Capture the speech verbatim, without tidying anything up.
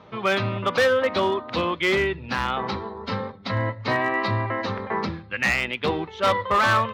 When the billy goat boogie now, the nanny goats up around